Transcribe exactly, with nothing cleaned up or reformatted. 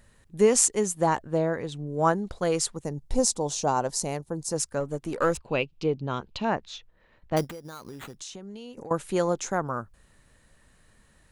This is that there is one place within pistol shot of San Francisco that the earthquake did not touch, that did not lose a chimney or feel a tremor.